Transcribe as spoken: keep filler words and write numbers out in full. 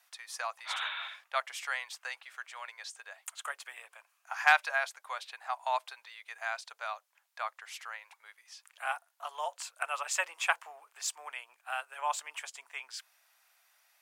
to Southeastern. Doctor Strange, thank you for joining us today. It's great to be here, Ben. I have to ask the question, how often do you get asked about Doctor Strange movies? Uh, a lot, and as I said in chapel this morning, uh, there are some interesting things